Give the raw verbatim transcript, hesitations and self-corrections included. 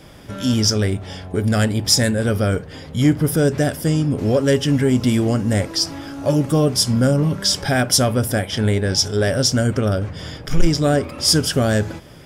easily with ninety percent of the vote. You preferred that theme? What legendary do you want next? Old gods, Murlocs, perhaps other faction leaders? Let us know below. Please like, subscribe,